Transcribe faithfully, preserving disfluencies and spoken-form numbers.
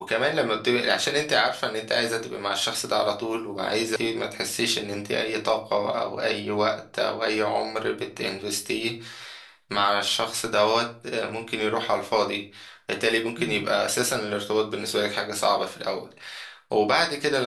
وكمان لما بتبقى عشان انت عارفة ان انت عايزة تبقى مع الشخص ده على طول، وعايزة ما تحسيش ان انت اي طاقة او اي وقت او اي عمر بتنفستيه مع الشخص دوت آه، ممكن يروح على الفاضي. بالتالي ممكن يبقى اساسا الارتباط بالنسبة لك حاجة صعبة في الاول، وبعد كده